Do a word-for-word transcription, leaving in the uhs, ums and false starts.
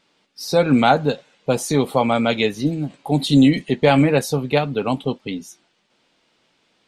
Seul Mad, passé au format magazine, continue et permet la sauvegarde de l'entreprise.